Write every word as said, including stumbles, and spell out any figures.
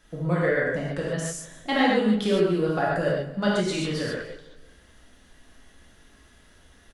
Murder, thank goodness. And I wouldn't kill you if I could, much as you deserve it.